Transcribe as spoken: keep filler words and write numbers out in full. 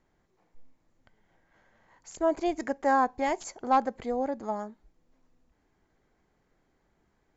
смотреть гта пять лада приора два